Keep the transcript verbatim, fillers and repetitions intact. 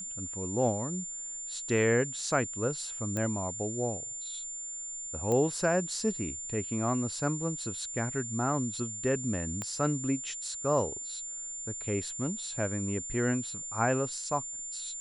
and forlorn, stared sightless from their marble walls. The whole sad city taking on the semblance of scattered mounds of dead men's sun-bleached skulls, the casements having the appearance of eyeless sockets,